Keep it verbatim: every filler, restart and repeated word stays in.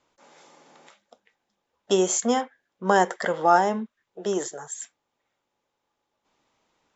песня мы открываем бизнес